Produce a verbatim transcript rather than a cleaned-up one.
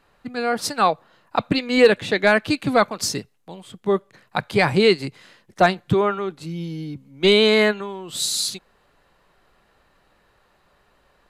de melhor sinal. A primeira que chegar aqui, o que vai acontecer? Vamos supor que aqui a rede está em torno de menos